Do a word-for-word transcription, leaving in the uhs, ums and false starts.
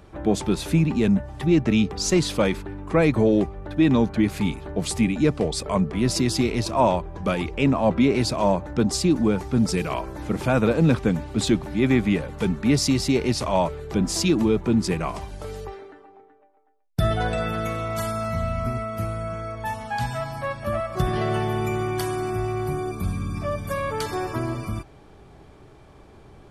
Posbus vier een twee drie ses vyf Craig Hall twee nul twee vier of stuur 'n e-pos aan b c c s a by n a b s a punt co punt z a. Vir verdere inligting besoek w w w punt b c c s a punt co punt z a.